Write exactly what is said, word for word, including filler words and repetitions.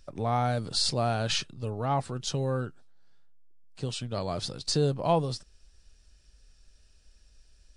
live slash the Ralph Retort, killstream dot live slash tip, all those